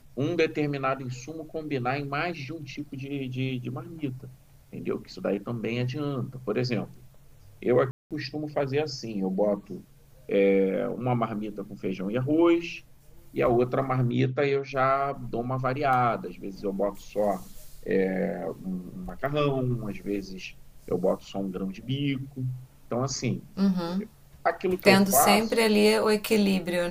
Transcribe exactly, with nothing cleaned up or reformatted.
um determinado insumo combinar em mais de um tipo de, de, de marmita, entendeu? Que isso daí também adianta. Por exemplo, eu aqui costumo fazer assim, eu boto é, uma marmita com feijão e arroz, e a outra marmita eu já dou uma variada, às vezes eu boto só é, um macarrão, às vezes eu boto só um grão de bico, então assim, uhum. aquilo que Tendo eu faço, sempre ali o equilíbrio.